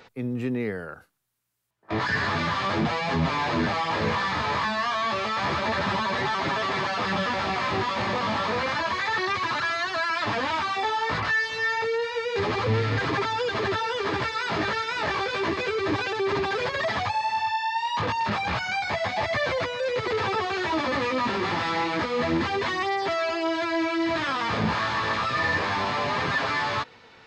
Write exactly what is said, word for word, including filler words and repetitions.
engineer.